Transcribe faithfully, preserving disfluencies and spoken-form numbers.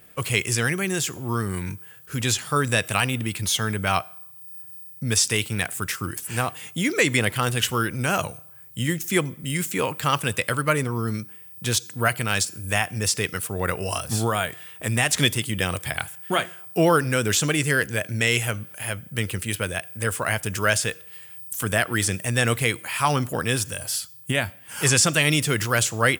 okay, is there anybody in this room who just heard that, that I need to be concerned about mistaking that for truth? Now, you may be in a context where no, you feel you feel confident that everybody in the room just recognized that misstatement for what it was. Right. And that's going to take you down a path. Right. Or no, there's somebody here that may have, have been confused by that. Therefore, I have to address it for that reason. And then, okay, how important is this? Yeah. Is it something I need to address right